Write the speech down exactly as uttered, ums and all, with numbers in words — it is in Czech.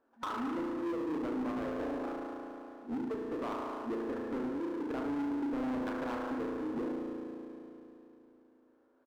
amnestie zajímavé téma. Víte třeba, jak se v první připravují takrát ve třídě?